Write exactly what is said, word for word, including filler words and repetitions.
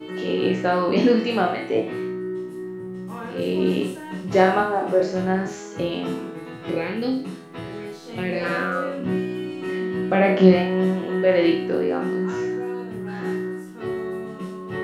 que he estado viendo últimamente, eh, llaman a personas eh, random para, para que den un veredicto, digamos.